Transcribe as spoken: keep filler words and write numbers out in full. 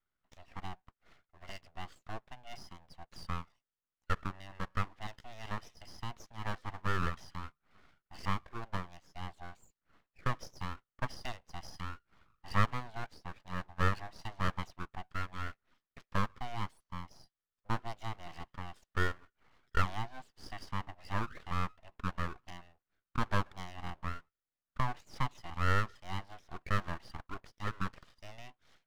chrób w liczbie sto pięćdziesiąt psów, a pomimo tak wielkiej ilości sieć nie rozerwała się, rzekł do nich Jezus. Chodźcie, posilcie się, żaden z uczniów nie odważył się zadać mu pytania, kto ty jesteś? Bo wiedzieli, że to jest Pan. A Jezus przyszedł, wziął chleb i podał im, podobnie i ryby. Po już trzeci raz Jezus ukazał się uczniom od chwili,